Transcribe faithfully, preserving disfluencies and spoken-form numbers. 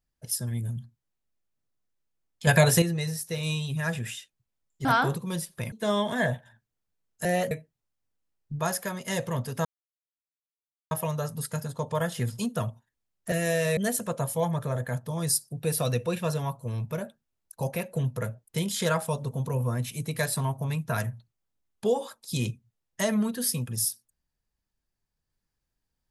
se eu não me engano. Que a cada seis meses tem reajuste, de Tá? acordo com o meu desempenho. Então, é, é basicamente, é, pronto, eu tava falando das- dos cartões corporativos. Então, é, nessa plataforma, Clara Cartões, o pessoal, depois de fazer uma compra, qualquer compra, tem que tirar foto do comprovante e tem que adicionar um comentário. Por quê? É muito simples.